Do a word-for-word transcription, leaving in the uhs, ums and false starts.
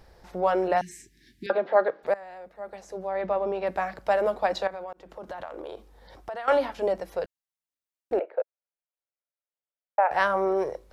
one less work in prog uh, progress to worry about when we get back, but I'm not quite sure if I want to put that on me. But I only have to knit the foot. Um,